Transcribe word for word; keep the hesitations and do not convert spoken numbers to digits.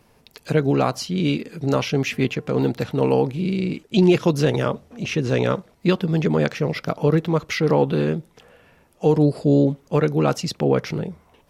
regulacji w naszym świecie pełnym technologii i niechodzenia i siedzenia. I o tym będzie moja książka, o rytmach przyrody, o ruchu, o regulacji społecznej.